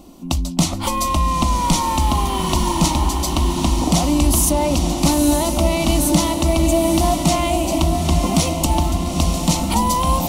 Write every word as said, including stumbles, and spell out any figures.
What do you say when the greatest night brings in the day? We don't have